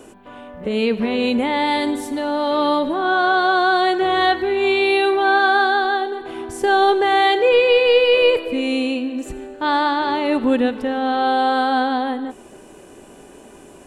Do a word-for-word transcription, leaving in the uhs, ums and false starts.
They rain and snow on everyone, so many things I would have done.